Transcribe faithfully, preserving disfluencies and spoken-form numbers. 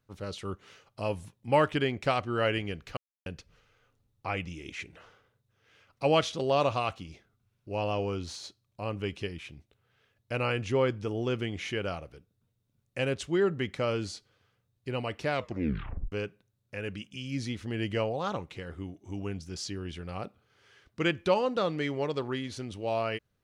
professor of marketing, copywriting, and content ideation. I watched a lot of hockey while I was on vacation, and I enjoyed the living shit out of it. And it's weird because, you know, my capital of it, and it'd be easy for me to go, well, I don't care who, who wins this series or not. But it dawned on me one of the reasons why